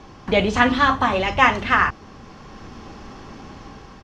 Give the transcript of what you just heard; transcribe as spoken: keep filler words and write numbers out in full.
เดี๋ยวดิฉันพาไปแล้วกันค่ะ